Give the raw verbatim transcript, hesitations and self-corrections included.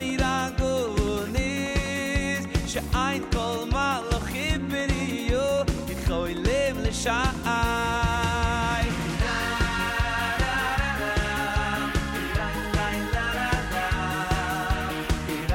iragonis she'ain kol malachi beriyo yichoy lev l'sha'ai